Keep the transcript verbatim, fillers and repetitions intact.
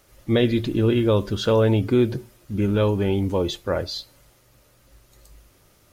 made it illegal to sell any good below the invoice price.